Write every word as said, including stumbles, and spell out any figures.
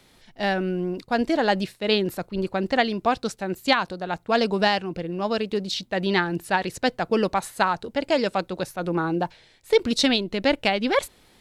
Um, quant'era la differenza, quindi quant'era l'importo stanziato dall'attuale governo per il nuovo reddito di cittadinanza rispetto a quello passato? Perché gli ho fatto questa domanda? Semplicemente perché diversi